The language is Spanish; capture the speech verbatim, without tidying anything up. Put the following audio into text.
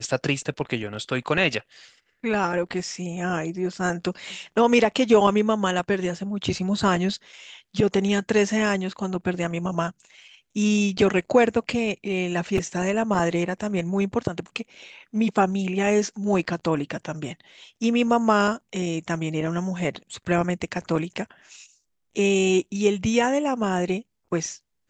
está triste porque yo no estoy con ella. Claro que sí, ay Dios santo. No, mira que yo a mi mamá la perdí hace muchísimos años. Yo tenía trece años cuando perdí a mi mamá y yo recuerdo que eh, la fiesta de la madre era también muy importante porque mi familia es muy católica también y mi mamá eh, también era una mujer supremamente católica. Eh, y el Día de la Madre, pues